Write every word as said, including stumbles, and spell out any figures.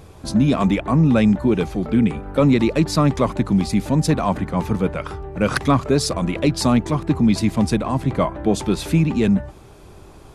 As nie aan die aanlyn kode voldoen nie, kan jy die Uitsaai-Klagtekommissie van Suid-Afrika verwittig. Rig klagtes aan die Uitsaai-Klagtekommissie van Suid-Afrika, posbus vier een